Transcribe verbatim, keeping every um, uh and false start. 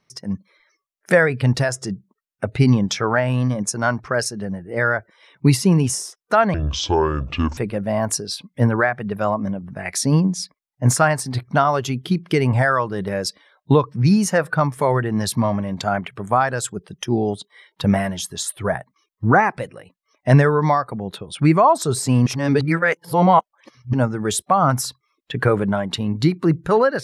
and very contested opinion terrain. It's an unprecedented era. We've seen these stunning scientific advances in the rapid development of vaccines, and science and technology keep getting heralded as, look, these have come forward in this moment in time to provide us with the tools to manage this threat rapidly. And they're remarkable tools. We've also seen, you know, the response to COVID nineteen deeply politicized.